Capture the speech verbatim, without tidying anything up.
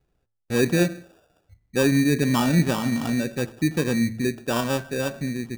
Heute, da Sie Ihre Gemeinsam an etwas Sicheren Glück darauf werfen, wie Sie